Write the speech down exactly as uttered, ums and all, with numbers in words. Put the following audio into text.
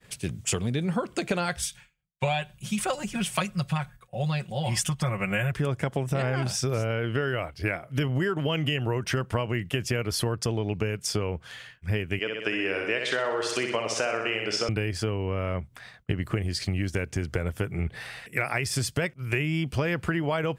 It certainly didn't hurt the Canucks, but he felt like he was fighting the puck all night long. He slipped on a banana peel a couple of times. Yeah. Uh, very odd. Yeah. The weird one-game road trip probably gets you out of sorts a little bit. So, hey, they get, get the uh, the extra hour sleep on a Saturday into Sunday. So uh, maybe Quinn Hughes can use that to his benefit. And you know, I suspect they play a pretty wide open